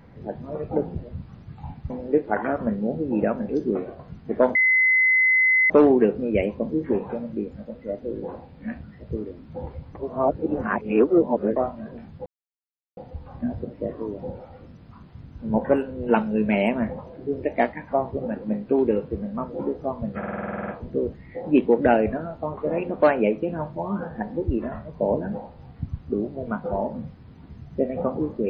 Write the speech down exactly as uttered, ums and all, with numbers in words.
Phật nói rất đúng. Đức Phật nói mình muốn cái gì đó mình ước gì thì con tu được như vậy, con ước gì cho nên điều con sẽ tu được, sẽ tu được. Con hỏi cái hại hiểu của một người con nó cũng sẽ tu được. Một cái lòng người mẹ mà thương tất cả các con của mình, mình tu được thì mình mong cái đứa con mình tu. Vì cuộc đời nó con sẽ thấy nó qua vậy chứ không có hạnh phúc gì đâu, nó khổ lắm, đủ muôn mặt khổ. Cho nên con ước nguyện